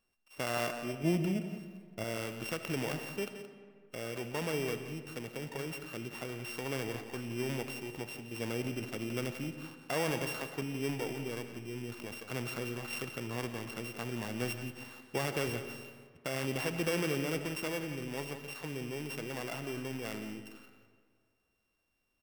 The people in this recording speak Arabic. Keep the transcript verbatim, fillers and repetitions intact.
فوجوده بشكل مؤثر ربما يوديك في مكان كويس تخليك حابب الشغل. انا بروح كل يوم مبسوط مبسوط بزمايلي بالفريق اللي انا فيه، او انا بصحى كل يوم بقول يا رب اليوم يخلص، انا مش عايز اروح الشركه النهارده، مش عايز اتعامل مع الناس دي، وهكذا. يعني بحب دايما ان انا اكون سبب ان الموظف يصحى من النوم يسلم على اهله ويقول لهم يعني